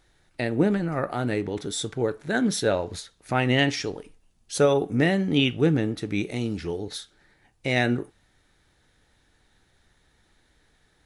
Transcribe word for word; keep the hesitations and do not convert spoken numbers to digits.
and women are unable to support themselves financially. So men need women to be angels, and